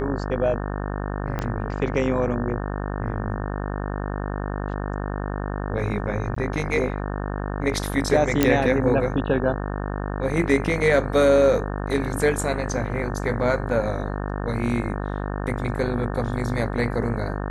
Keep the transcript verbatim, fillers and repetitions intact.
उसके बाद फिर कहीं और होंगे। वही भाई देखेंगे नेक्स्ट फ्यूचर में क्या क्या होगा फ्यूचर का, वही देखेंगे। अब रिजल्ट्स आने चाहिए, उसके बाद वही टेक्निकल कंपनीज में अप्लाई करूंगा।